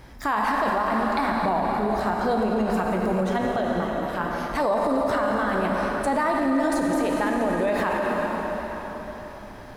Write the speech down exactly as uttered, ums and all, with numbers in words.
ค่ะถ้าเกิดว่าอันนี้แอบบอกคุณลูกค้าเพิ่มนิดนึงค่ะเป็นโปรโมชั่นเปิดใหม่นะคะถ้าเกิดว่าคุณลูกค้ามาเนี่ยจะได้ดินเนอร์สุดพิเศษด้านบนด้วยค่ะ